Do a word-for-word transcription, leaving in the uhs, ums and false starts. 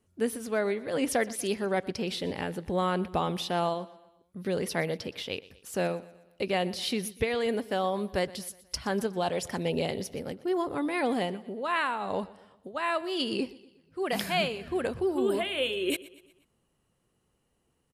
This is where we really start to see her reputation as a blonde bombshell really starting to take shape. So again, she's barely in the film, but just tons of letters coming in, just being like, we want more Marilyn. Wow. Wowee. Who da hey. Who da who. Who hey.